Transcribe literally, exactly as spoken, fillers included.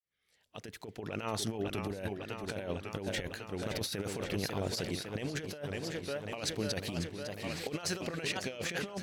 A teďko podle nás dvou to bude Karel Rouček. Na to si ve Fortuně ale sadit nemůžete, nemůžete, alespoň zatím. Od nás je to pro dnešek všechno.